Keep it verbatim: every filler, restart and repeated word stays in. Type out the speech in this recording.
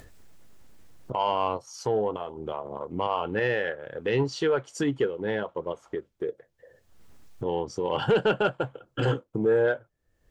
ああ、そうなんだ。まあね、練習はきついけどね、やっぱバスケって。そうそう。ね。